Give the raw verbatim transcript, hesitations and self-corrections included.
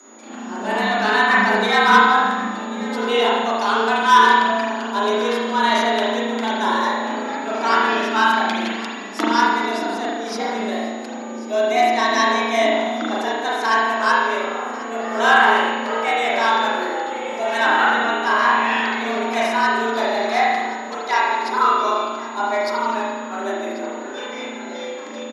अगर गाना कर दिया वहाँ पर, चूँकि हमको काम करना है और नीतीश कुमार ऐसे नेतृत्व करता है तो काम में विश्वास करते हैं। समाज के जो सबसे पीछे दिन है, जो देश की आज़ादी के पचहत्तर साल के बाद भी जो बुढ़ा है उनके लिए काम कर रहे हैं, तो मेरा फर्ज बनता है कि उनके साथ जुड़ कर करके उनकी अपेक्षाओं को अपेक्षाओं में परिवर्तित करूँ।